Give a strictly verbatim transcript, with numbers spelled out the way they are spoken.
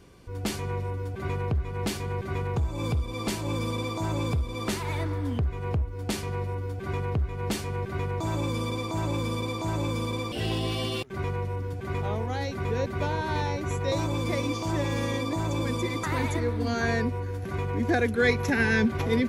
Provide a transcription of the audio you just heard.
All right, goodbye, Staycation twenty twenty-one. We've had a great time. Any